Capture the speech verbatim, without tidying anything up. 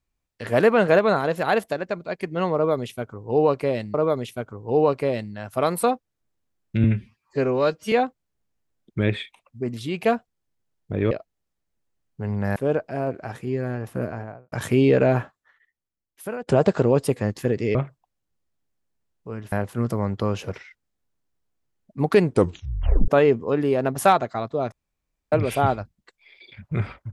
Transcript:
غالبا غالبا عارف عارف ثلاثة متأكد منهم، رابع مش فاكره. هو كان رابع مش فاكره هو كان فرنسا، امم. كرواتيا، ماشي. بلجيكا. ايوه. من الفرقة الأخيرة الفرقة الأخيرة الفرقة ثلاثة، كرواتيا كانت فرقة إيه؟ آه. والف- ألفين وتمنتاشر ممكن. طب طيب قول لي، أنا بساعدك على طول، أنا بساعدك.